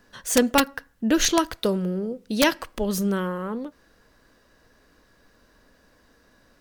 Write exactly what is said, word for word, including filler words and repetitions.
jsem pak došla k tomu, jak poznám,